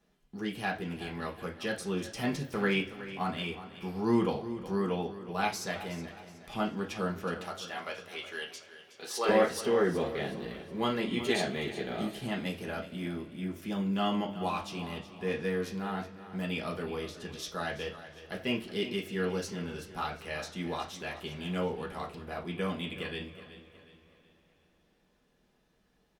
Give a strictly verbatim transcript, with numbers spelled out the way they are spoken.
Recapping the game real quick. Jets lose ten to three on a brutal, brutal last-second punt return for a touchdown by the Patriots. Story, storybook ending. One that you, you just can't make it up. You can't make it up. You you feel numb watching it. There's not many other ways to describe it. I think if you're listening to this podcast, you watch that game. You know what we're talking about. We don't need to get in.